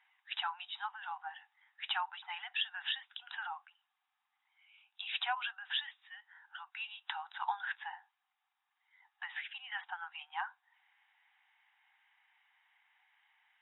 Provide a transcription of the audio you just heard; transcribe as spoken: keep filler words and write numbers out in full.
Chciał mieć nowy rower, chciał być najlepszy we wszystkim, co robi. I chciał, żeby wszyscy robili to, co on chce. Bez chwili zastanowienia